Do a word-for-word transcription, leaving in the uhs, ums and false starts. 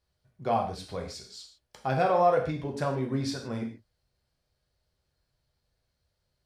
godless places. I've had a lot of people tell me recently